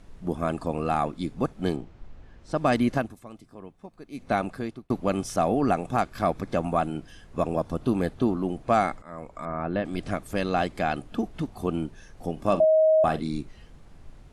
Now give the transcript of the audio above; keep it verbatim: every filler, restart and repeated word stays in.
บุหารของลาวอีกบทหนึ่งสบายดีท่านผู้ฟังที่เคารพพบกันอีกตามเคยทุกๆวันเสาร์หลังภาคข่าวประจำวันหวังว่าพ่อตู้แม่ตู้ลุงป้าอาวอาและมิตรแฟนรายการทุกๆคนคงพร้อมสบายดี